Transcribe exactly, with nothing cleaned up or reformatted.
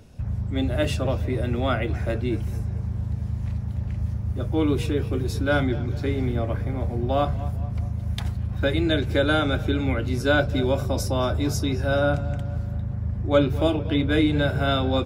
من أشرف أنواع الحديث. يقول شيخ الإسلام ابن تيمية رحمه الله: فإن الكلام في المعجزات وخصائصها والفرق بينها